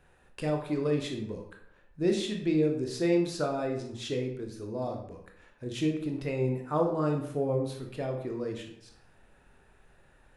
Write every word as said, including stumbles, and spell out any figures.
Calculation book. This should be of the same size and shape as the logbook and should contain outline forms for calculations.